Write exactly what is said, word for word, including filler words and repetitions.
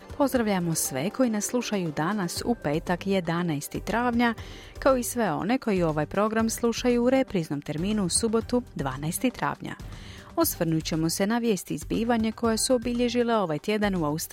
Pozdravljamo sve koji nas slušaju danas u petak jedanaesti travnja, kao i sve one koji ovaj program slušaju u repriznom terminu u subotu dvanaesti travnja. Osvrnut ćemo se na vijesti i zbivanje koje su obilježile ovaj tjedan u Australiji